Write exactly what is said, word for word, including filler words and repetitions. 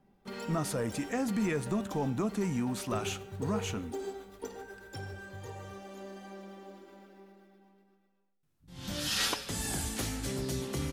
на сайті ес бі ес крапка ком крапка ей ю слеш Russian.